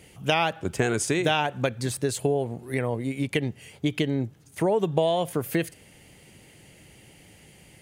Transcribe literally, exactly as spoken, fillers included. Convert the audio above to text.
That the Tennessee that, but just this whole, you know, you, you can you can throw the ball for fifty.